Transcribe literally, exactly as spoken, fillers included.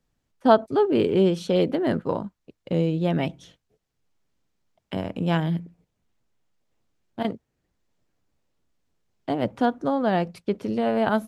Tatlı bir e, şey değil mi bu? E, yemek. E, yani hani evet, tatlı olarak tüketiliyor ve